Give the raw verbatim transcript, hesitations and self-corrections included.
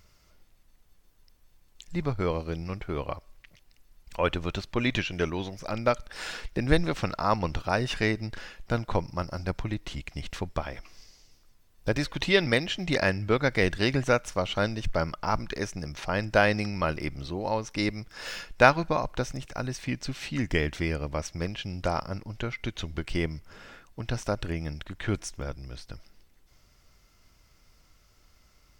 Liebe Hörerinnen und Hörer, heute wird es politisch in der Losungsandacht, denn wenn wir von Arm und Reich reden, dann kommt man an der Politik nicht vorbei. Da diskutieren Menschen, die einen Bürgergeld-Regelsatz wahrscheinlich beim Abendessen im Fine Dining mal eben so ausgeben, darüber, ob das nicht alles viel zu viel Geld wäre, was Menschen da an Unterstützung bekämen und dass da dringend gekürzt werden müsste.